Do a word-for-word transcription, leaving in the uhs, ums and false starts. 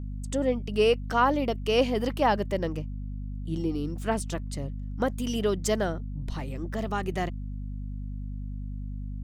ರೆಸ್ಟೋರೆಂಟ್‌ಗೆ ಕಾಲಿಡಕ್ಕೆ ಹೆದ್ರಿಕೆ ಆಗತ್ತೆ ನಂಗೆ. ಇಲ್ಲಿನ್ ಇನ್ಫ್ರಾಸ್ಟ್ರಕ್ಚರ್ ಮತ್ ಇಲ್ಲಿರೋ ಜನ ಭಯಂಕರವಾಗಿದಾರೆ.